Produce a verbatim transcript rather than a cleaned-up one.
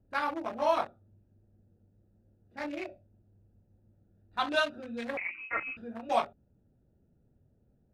เจ้าผู้ขอโทษแค่นี้ทำเรื่องคืนเงินให้คืนทั้งหมด